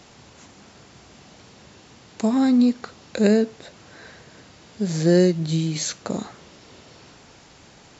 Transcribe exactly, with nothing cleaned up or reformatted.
паник эт зэ диско